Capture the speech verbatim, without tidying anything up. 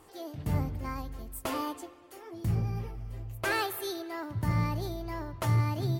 It look like it's magic. I see nobody, nobody.